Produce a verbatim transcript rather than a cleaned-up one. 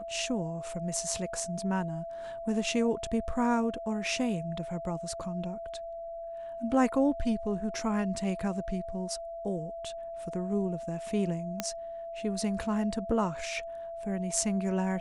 sure from Missus Slickson's manner whether she ought to be proud or ashamed of her brother's conduct, and like all people who try and take other people's ought for the rule of their feelings, she was inclined to blush for any singularity